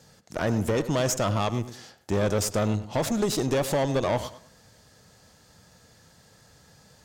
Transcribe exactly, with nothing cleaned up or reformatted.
einen Weltmeister haben, der das dann hoffentlich in der Form dann auch